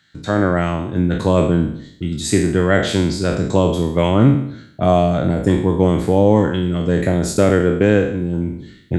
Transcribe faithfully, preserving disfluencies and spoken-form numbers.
turnaround in the club, and you can see the directions that the clubs were going. Uh, and I think we're going forward. And, you know, they kind of stuttered a bit, and then